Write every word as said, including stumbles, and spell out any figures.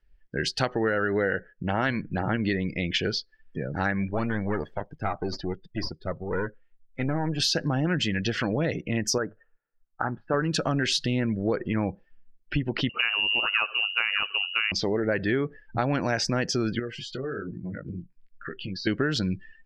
There's Tupperware everywhere. Now I'm now I'm getting anxious. Yeah. I'm wondering where the fuck the top is to a piece of Tupperware. And now I'm just setting my energy in a different way. And it's like, I'm starting to understand what, you know, people keep. So what did I do? I went last night to the grocery store, or whatever, King Soopers, and